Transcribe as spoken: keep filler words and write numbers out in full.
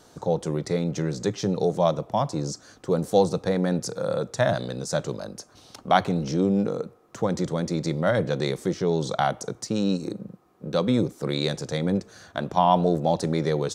The court to retain jurisdiction over the parties to enforce the payment uh, term in the settlement. Back in June uh, twenty twenty, it emerged that the officials at T W three Entertainment and Power Move Multimedia were